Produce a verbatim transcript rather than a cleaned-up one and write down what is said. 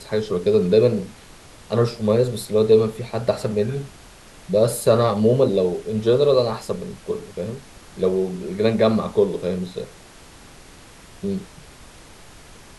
حاجه شبه كده، إن دايما انا مش مميز، بس اللي هو دايما في حد احسن مني. بس انا عموما لو ان جنرال انا احسن من الكل، فاهم؟ لو جينا نجمع كله، فاهم ازاي؟ مم.